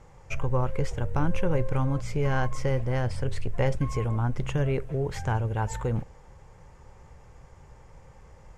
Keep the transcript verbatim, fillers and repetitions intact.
orkestra Pančeva i promocija ce de-a Srpski pesnici i romantičari u Starogradskoj muzici.